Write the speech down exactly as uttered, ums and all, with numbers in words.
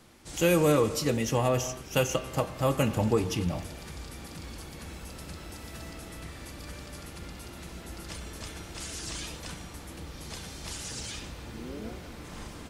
所以我有记得没错，他会再刷他他会跟你同归于尽哦。